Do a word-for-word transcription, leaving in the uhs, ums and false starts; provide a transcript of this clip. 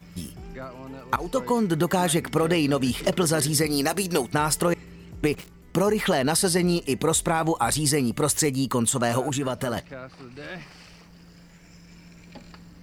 Autokont dokáže k prodeji nových Apple zařízení nabídnout nástroje pro rychlé nasazení i pro správu a řízení prostředí koncového uživatele.